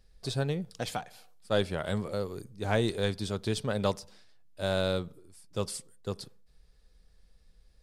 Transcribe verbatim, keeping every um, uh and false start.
Wat is hij nu? Hij is vijf. Vijf jaar. En uh, hij heeft dus autisme en dat, uh, dat, dat